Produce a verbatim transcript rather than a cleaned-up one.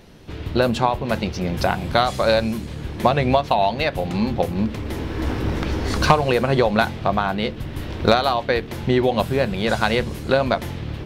เริ่มชอบขึ้นมาจริงๆจังๆก็เอิญม.หนึ่ง ม.สองเนี่ยผมผมเข้าโรงเรียนมัธยมแล้วประมาณนี้แล้วเราไปมีวงกับเพื่อนอย่างนี้ราคานี้เริ่มแบบ